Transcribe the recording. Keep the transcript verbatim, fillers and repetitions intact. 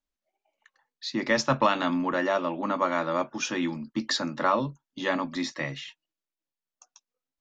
Si aquesta plana emmurallada alguna vegada va posseir un pic central, ja no existeix.